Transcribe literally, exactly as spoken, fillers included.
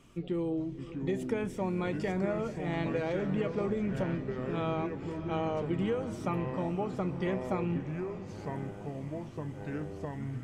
to discuss on my channel, and I will be uploading some uh, uh, videos, some combos, some tips, some some combos, some tips, some